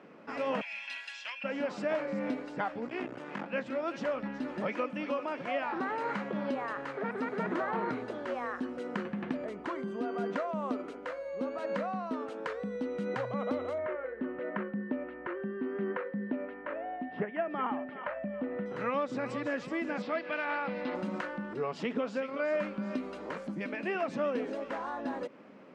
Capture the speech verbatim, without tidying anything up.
U S A, Capunín, Andrés Production, hoy contigo magia. Magia, magia. En Queens, Nueva York, Nueva York. Se llama Rosas sin espinas, hoy para los hijos del rey. Bienvenidos hoy.